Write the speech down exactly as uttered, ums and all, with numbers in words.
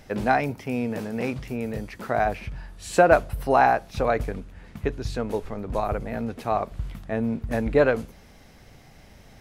A nineteen and an eighteen inch crash set up flat so I can hit the cymbal from the bottom and the top and, and get a